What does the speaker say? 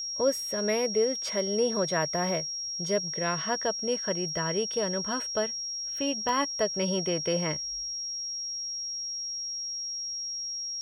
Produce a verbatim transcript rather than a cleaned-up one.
उस समय दिल छलनी हो जाता है जब ग्राहक अपने खरीदारी के अनुभव पर फीडबैक तक नहीं देते हैं।